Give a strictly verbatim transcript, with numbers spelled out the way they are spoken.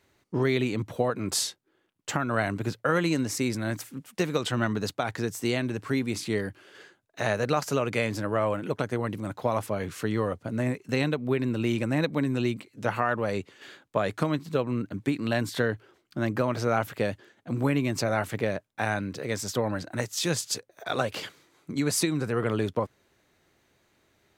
really important turnaround, because early in the season, and it's difficult to remember this back because it's the end of the previous year, uh, they'd lost a lot of games in a row and it looked like they weren't even going to qualify for Europe, and they they end up winning the league, and they end up winning the league the hard way by coming to Dublin and beating Leinster and then going to South Africa and winning in South Africa and against the Stormers. And it's just like, you assumed that they were going to lose both.